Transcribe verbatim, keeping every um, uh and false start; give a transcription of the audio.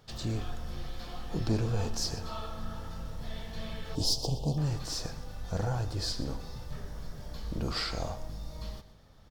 Стіль обірветься і стрепенеться радісно душа.